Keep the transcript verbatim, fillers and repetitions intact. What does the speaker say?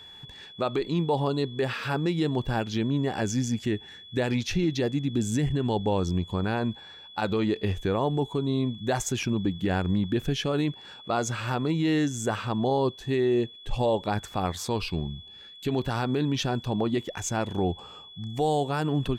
و به این بهانه به همه مترجمین عزیزی که دریچه جدیدی به ذهن ما باز میکنن ادای احترام بکنیم، دستشون رو به گرمی بفشاریم و از همه زحمات طاقت فرساشون که متحمل میشن تا ما یک اثر رو واقعا اونطور